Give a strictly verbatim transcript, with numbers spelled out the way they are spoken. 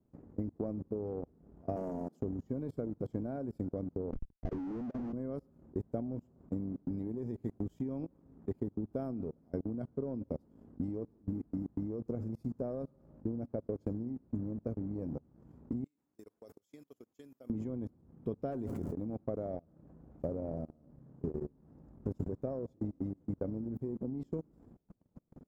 en cuanto a soluciones habitacionales, en cuanto a viviendas nuevas, estamos en niveles de ejecución, ejecutando algunas prontas y, y, y otras licitadas de unas catorce mil quinientas viviendas. Y de los cuatrocientos ochenta millones totales que tenemos para, para eh, presupuestados y, y, y también del fideicomiso,